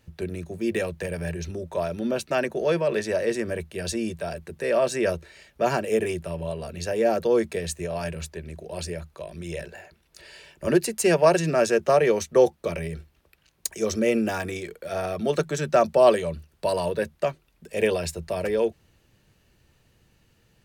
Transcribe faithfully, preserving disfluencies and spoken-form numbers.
niin kuin videotervehdys mukaan. Ja mun mielestä nämä on niin kuin oivallisia esimerkkejä siitä, että tee asiat vähän eri tavalla, niin sä jäät oikeasti ja aidosti niin kuin asiakkaan mieleen. No nyt sitten siihen varsinaiseen tarjousdokkariin, jos mennään, niin ää, multa kysytään paljon palautetta erilaista tarjouksista.